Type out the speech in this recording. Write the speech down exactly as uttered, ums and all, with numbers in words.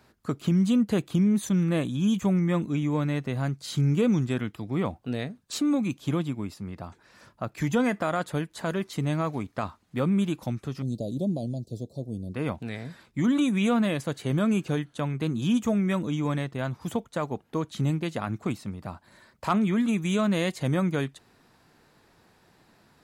그 김진태, 김순례, 이종명 의원에 대한 징계 문제를 두고요. 네. 침묵이 길어지고 있습니다. 아, 규정에 따라 절차를 진행하고 있다. 면밀히 검토 중이다. 이런 말만 계속하고 있는데요. 네. 윤리위원회에서 제명이 결정된 이종명 의원에 대한 후속 작업도 진행되지 않고 있습니다. 당 윤리위원회의 제명 결정